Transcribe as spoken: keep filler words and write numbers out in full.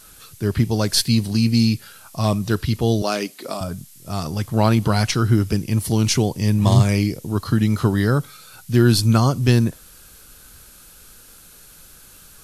There are people like Steve Levy. Um, there are people like uh, uh, like Ronnie Bratcher who have been influential in mm-hmm. my recruiting career. There has not been